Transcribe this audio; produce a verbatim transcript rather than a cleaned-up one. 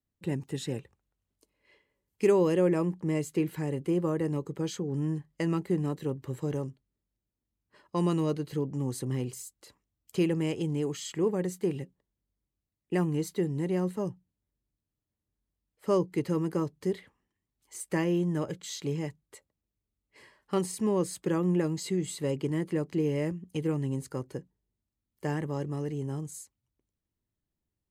glemte sjel. Gråere og langt mer stillferdig var denne okkupasjonen enn man kunne ha trodd på forhånd. Om man nå hadde trodd noe som helst. Til og med inne i Oslo var det stille. Lange stunder i alle fall. Folketomme gater, stein og ødslighet. Han småsprang langs husveggene til atelieret i Dronningens gate. Der var maleriene hans.